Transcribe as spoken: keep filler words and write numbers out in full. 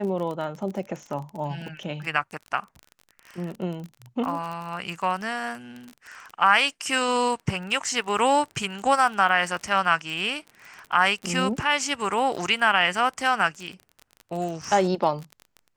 으로 난 선택했어. 어, 음, 오케이. 그게 낫겠다. 음, 음. 어, 이거는 아이큐 백육십으로 빈곤한 나라에서 태어나기, 아이큐 음? 팔십으로 우리나라에서 태어나기. 오우, 나 이 번.